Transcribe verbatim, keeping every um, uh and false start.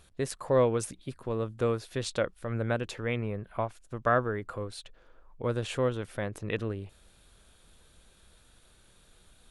This coral was the equal of those fished up from the Mediterranean off the Barbary coast, or the shores of France and Italy.